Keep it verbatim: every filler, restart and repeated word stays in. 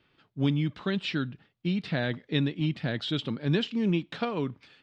when you print your E-tag in the E-tag system. And this unique code